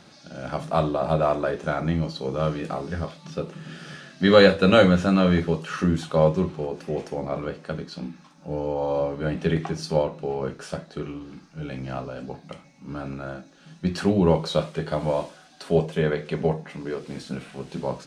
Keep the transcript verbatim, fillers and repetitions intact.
haft alla, hade alla i träning och så. Det har vi aldrig haft. Så att vi var jättenöjda, men sen har vi fått sju skador på två, två och en halv vecka liksom. Och vi har inte riktigt svar på exakt hur, hur länge alla är borta. Men eh, vi tror också att det kan vara två, tre veckor bort som vi åtminstone får tillbaka.